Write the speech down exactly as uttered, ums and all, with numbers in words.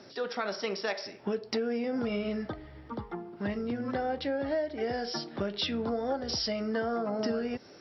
Still trying to sing sexy. What do you mean when you nod your head yes, but you wanna say no? Do you?